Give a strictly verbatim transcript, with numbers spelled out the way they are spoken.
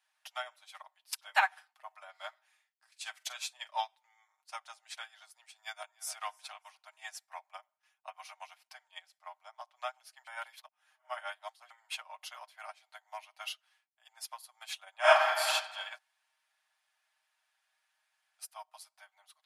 zaczynają coś robić z tym tak. problemem, gdzie wcześniej o tym cały czas myśleli, że z nim się nie da nic zrobić, albo że to nie jest problem, albo że może w tym nie jest problem, a tu nagle z kimś no, moja, mam coś, mi się oczy, otwiera się tak może też inny sposób myślenia, co się dzieje. Jest to pozytywnym skutkiem.